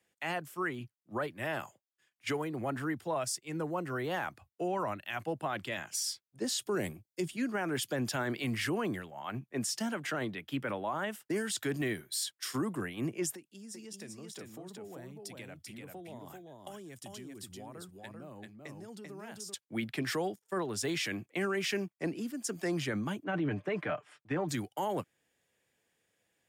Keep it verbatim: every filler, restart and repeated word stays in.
ad-free right now. Join Wondery Plus in the Wondery app or on Apple Podcasts. This spring, if you'd rather spend time enjoying your lawn instead of trying to keep it alive, there's good news. TruGreen is the easiest, easiest and most affordable, and most affordable way, way to get a beautiful, get a beautiful lawn. lawn. All you have to All do, have is, to water, do is water and mow, and, mow, and they'll do the rest. Do the- Weed control, fertilization, aeration, and even some things you might not even think of. They'll do all of it.